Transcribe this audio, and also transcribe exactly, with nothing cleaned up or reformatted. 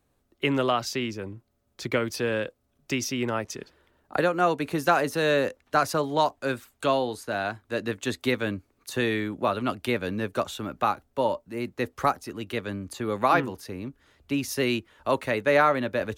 in the last season to go to D C United? I don't know, because that is a that's a lot of goals there that they've just given to, well, they've not given, they've got something back, but they, they've practically given to a rival mm. team. D C, okay, they are in a bit of a